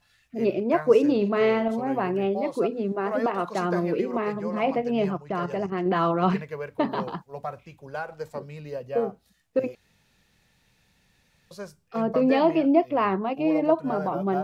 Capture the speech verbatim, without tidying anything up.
Thì Nhạc nhắc quỷ nhì ma luôn á, bà nghe nhắc quỷ nhì ma, thứ Ba học trò mà quỷ ma không thấy, tới nghe học trò sẽ là hàng đầu rồi. Tôi, tôi, ờ, tôi nhớ cái nhất là mấy cái lúc mà bọn mình